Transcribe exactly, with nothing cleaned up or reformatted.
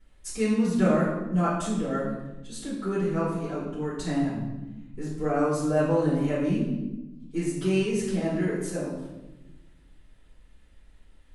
Skin was dark, not too dark, just a good, healthy outdoor tan. His brows level and heavy, his gaze candor itself.